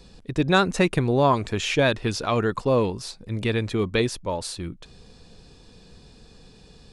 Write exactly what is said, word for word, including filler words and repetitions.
It did not take him long to shed his outer clothes and get into a baseball suit.